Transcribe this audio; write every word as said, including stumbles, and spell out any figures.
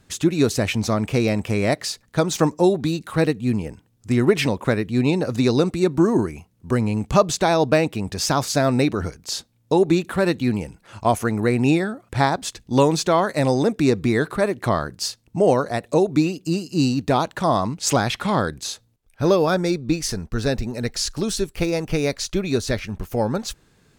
Studio Sessions on K N K X comes from O B Credit Union, the original credit union of the Olympia Brewery, bringing pub-style banking to South Sound neighborhoods. O B Credit Union, offering Rainier, Pabst, Lone Star, and Olympia Beer credit cards. More at obee.com slash cards. Hello, I'm Abe Beeson, presenting an exclusive K N K X studio session performance